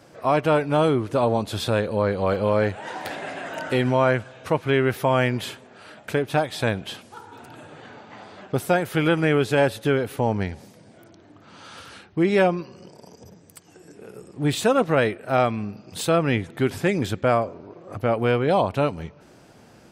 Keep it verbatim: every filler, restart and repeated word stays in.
I don't know that I want to say oi, oi, oi in my properly refined, clipped accent. But thankfully, Lindley was there to do it for me. We um, we celebrate um, so many good things about about where we are, don't we?